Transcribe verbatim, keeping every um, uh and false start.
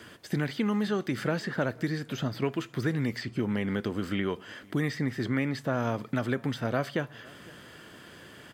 Στην αρχή νόμιζα ότι η φράση χαρακτήριζε τους ανθρώπους που δεν είναι εξοικειωμένοι με το βιβλίο, που είναι συνηθισμένοι στα... να βλέπουν στα ράφια